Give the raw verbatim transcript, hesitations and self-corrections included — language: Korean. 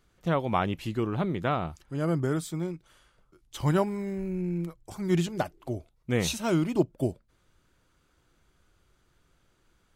하고 많이 비교를 합니다. 왜냐하면 메르스는 전염 확률이 좀 낮고 네. 치사율이 높고